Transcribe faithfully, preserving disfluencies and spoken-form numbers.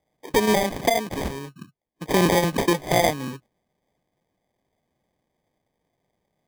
in their centers, tending to him.